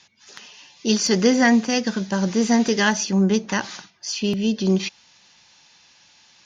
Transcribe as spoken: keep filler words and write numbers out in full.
Il se désintègre par désintégration β suivie d'une fission.